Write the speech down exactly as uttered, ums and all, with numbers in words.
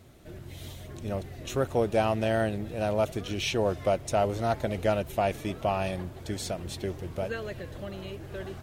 you know, trickle it down there, and, and I left it just short. But I was not going to gun it five feet by and do something stupid. But was that like a twenty-eight thirty?